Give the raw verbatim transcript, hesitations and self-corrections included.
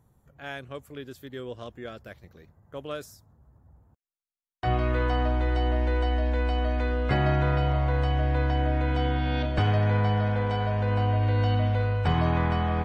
and hopefully this video will help you out technically. God bless.